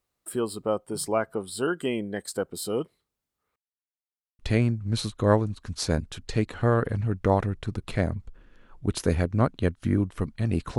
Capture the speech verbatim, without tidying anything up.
feels about this lack of Zergain next episode. Obtained Missus Garland's consent to take her and her daughter to the camp, which they had not yet viewed from any close.